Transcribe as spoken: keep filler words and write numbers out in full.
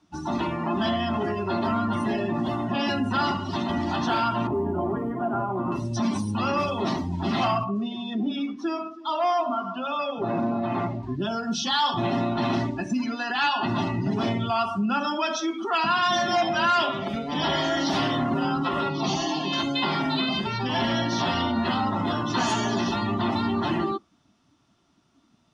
A man with a gun said, hands up. I tried to get away, but I was too slow. He caught me and he took all my dough. You heard him shout as he let out, you ain't lost none of what you cried about. You can't shake none of the trash. You can't shake none of the trash.